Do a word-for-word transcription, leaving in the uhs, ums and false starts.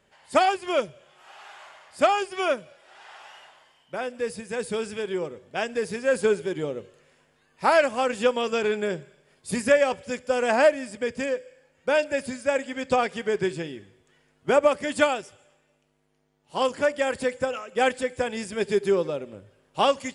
Söz mü? Söz mü? Ben de size söz veriyorum. Ben de size söz veriyorum. Her harcamalarını, size yaptıkları her hizmeti ben de sizler gibi takip edeceğim. Ve bakacağız. Halka gerçekten gerçekten hizmet ediyorlar mı? Halk için